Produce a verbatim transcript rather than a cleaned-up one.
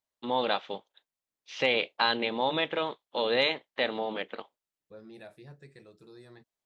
Sismógrafo. C, anemómetro o D, termómetro. Pues mira, fíjate que el otro día me